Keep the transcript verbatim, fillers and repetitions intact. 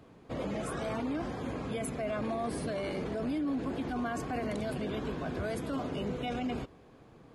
en este año y esperamos eh, lo mismo, un poquito más para el año dos mil veinticuatro. ¿Esto en qué beneficio?